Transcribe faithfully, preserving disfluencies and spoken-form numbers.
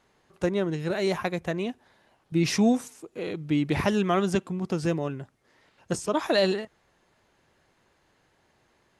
تانية من غير اي حاجة تانية، بيشوف آه، بي- بيحلل المعلومات زي الكمبيوتر زي ما قلنا. الصراحة ال-